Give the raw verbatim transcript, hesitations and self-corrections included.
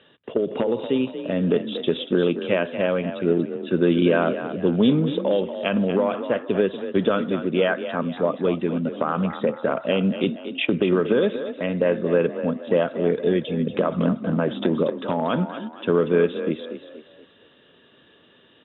poor policy, and it's just really kowtowing to to the uh, the whims of animal rights activists who don't live with the outcomes like we do in the farming sector. And it, it should be reversed. And as the letter points out, we're urging the government, and they've still got time, to reverse this.